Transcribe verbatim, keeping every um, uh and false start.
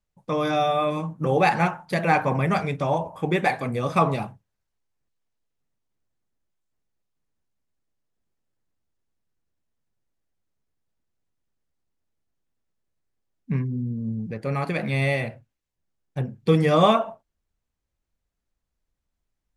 Tôi ờ, đố bạn đó, chắc là có mấy loại nguyên tố, không biết bạn còn nhớ không nhỉ? Ừm, để tôi nói cho bạn nghe. Hình- tôi nhớ